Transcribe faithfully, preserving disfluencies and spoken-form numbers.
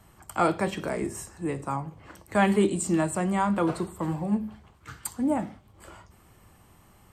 I will catch you guys later. Currently eating lasagna that we took from home, and yeah.